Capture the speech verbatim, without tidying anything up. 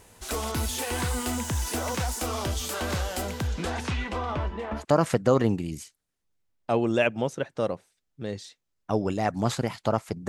احترف في الدوري الانجليزي. اول لاعب مصري احترف. ماشي. اول لاعب مصري احترف في الدوري